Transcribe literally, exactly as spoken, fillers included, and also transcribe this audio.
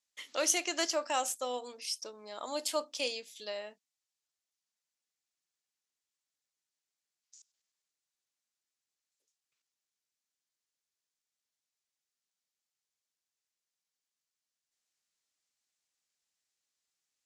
O şekilde çok hasta olmuştum ya ama çok keyifli.